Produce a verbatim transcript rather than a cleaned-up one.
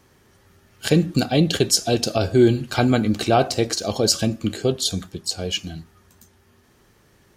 Renteneintrittsalter erhöhen kann man im Klartext auch als Rentenkürzung bezeichnen.